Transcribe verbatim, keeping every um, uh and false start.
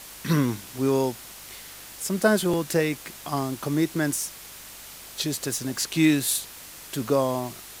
we will sometimes we will take on commitments just as an excuse to go